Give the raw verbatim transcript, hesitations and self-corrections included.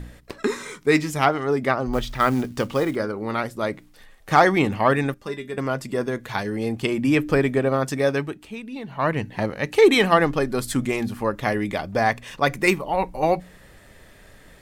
they just haven't really gotten much time to play together. When I like Kyrie and Harden have played a good amount together. Kyrie and K D have played a good amount together, but K D and Harden haven't. K D and Harden played those two games before Kyrie got back. Like they've all all